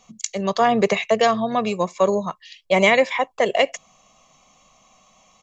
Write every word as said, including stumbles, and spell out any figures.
المطاعم بتحتاجها هم بيوفروها. يعني عارف حتى الأكل.